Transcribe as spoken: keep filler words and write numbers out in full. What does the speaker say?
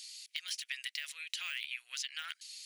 It must have been the devil who taught it you, was it not?